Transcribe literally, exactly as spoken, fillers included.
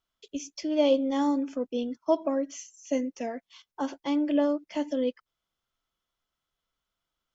It is today known for being Hobart's centre of Anglo-Catholic worship.